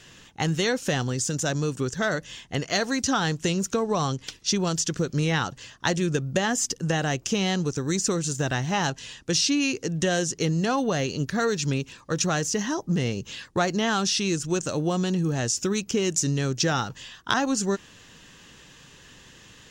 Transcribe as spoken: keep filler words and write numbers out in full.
and their family since I moved with her, and every time things go wrong, she wants to put me out. I do the best that I can with the resources that I have, but she does in no way encourage me or tries to help me. Right now, she is with a woman who has three kids and no job. I was working